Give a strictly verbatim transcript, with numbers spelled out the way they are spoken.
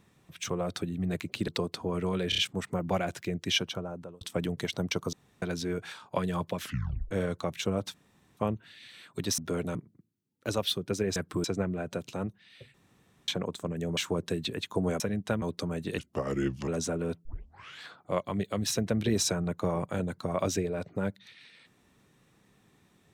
kapcsolat, hogy így mindenki kirat otthonról, és most már barátként is a családdal ott vagyunk, és nem csak az előző anya-apa kapcsolat van. Hogy ez nem, ez abszolút, ez részepül, ez nem lehetetlen. És ott van a nyomás, volt egy, egy komolyabb, szerintem, autom egy, egy pár évvel ezelőtt, ami, ami szerintem része ennek, a, ennek a, az életnek.